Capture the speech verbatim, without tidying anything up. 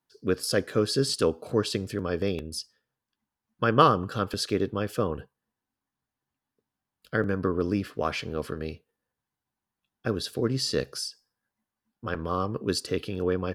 with psychosis still coursing through my veins, my mom confiscated my phone. I remember relief washing over me. I was forty-six. My mom was taking away my